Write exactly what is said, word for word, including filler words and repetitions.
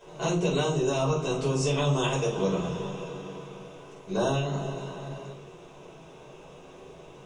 أنت الآن إذا أردت أن توزعها ما أحد يقبلها، لا